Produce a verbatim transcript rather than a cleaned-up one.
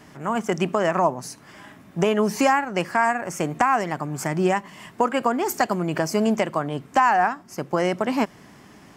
¿no? Este tipo de robos. Denunciar, dejar sentado en la comisaría, porque con esta comunicación interconectada se puede, por ejemplo,